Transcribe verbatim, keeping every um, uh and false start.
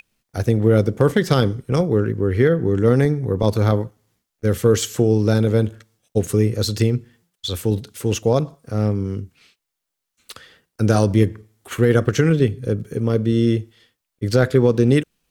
I think we're at the perfect time. You know, we're we're here, we're learning, we're about to have their first full LAN event, hopefully as a team, as a full full squad, um, and that'll be a great opportunity. It, it might be exactly what they need.